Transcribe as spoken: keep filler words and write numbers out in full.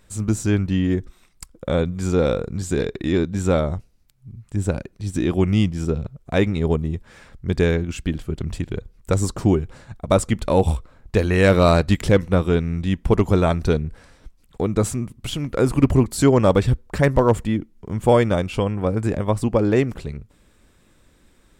Das ist ein bisschen die, äh, diese, diese, dieser, dieser, diese Ironie, diese Eigenironie, mit der gespielt wird im Titel. Das ist cool. Aber es gibt auch der Lehrer, die Klempnerin, die Protokollantin. Und das sind bestimmt alles gute Produktionen, aber ich habe keinen Bock auf die im Vorhinein schon, weil sie einfach super lame klingen.